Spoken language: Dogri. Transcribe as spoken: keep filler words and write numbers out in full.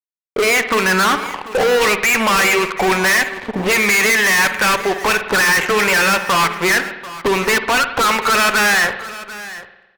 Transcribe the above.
ਇਹ सुनना और भी मायूस कुन है जे मेरे लैपटॉप ऊपर क्रैश होने वाला सॉफ्टवेयर तुंदे पर काम करा दा है।